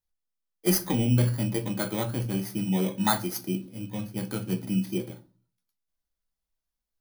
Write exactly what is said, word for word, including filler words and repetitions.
Es común ver gente con tatuajes del símbolo Majesty en conciertos de Dream Theater.